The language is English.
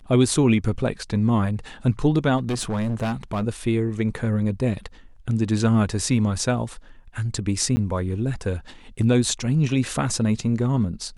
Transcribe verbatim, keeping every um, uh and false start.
I was sorely perplexed in mind, and pulled about this way and that by the fear of incurring a debt, and the desire to see myself, and to be seen by Yoletta, in those strangely fascinating garments.